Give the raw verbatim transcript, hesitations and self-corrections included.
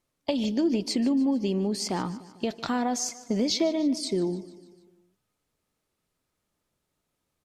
Agdud ittlummu di Musa, iqqar-as: D acu ara nsew?